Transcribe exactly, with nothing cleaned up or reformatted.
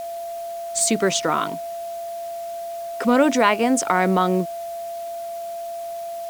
super strong. Komodo dragons are among